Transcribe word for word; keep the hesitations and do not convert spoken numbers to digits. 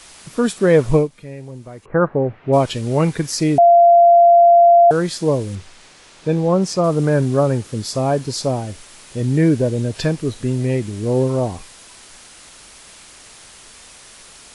The first ray of hope came when, by careful watching, one could see very slowly. Then one saw the men running from side to side, and knew that an attempt was being made to roll her off.